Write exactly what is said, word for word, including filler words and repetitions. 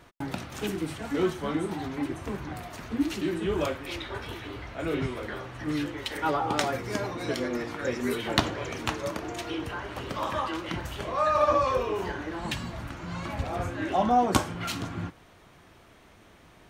It was funny. It was a good movie. You, you like it. I know you like it. Mm. I like I like it. Crazy movie. Oh! Almost.